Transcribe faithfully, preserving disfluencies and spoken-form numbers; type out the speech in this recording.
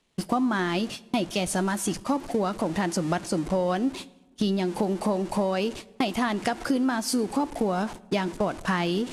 ความหมายให้แก่สมาชิกครอบครัวของท่านสมบัติสมพรที่ยังคงคงคอยให้ท่านกลับคืนมาสู่ครอบครัวอย่างปลอดภัย